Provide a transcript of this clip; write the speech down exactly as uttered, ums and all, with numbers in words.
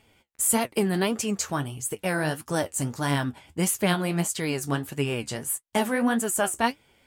Set in the nineteen twenties, the era of glitz and glam, this family mystery is one for the ages. Everyone's a suspect,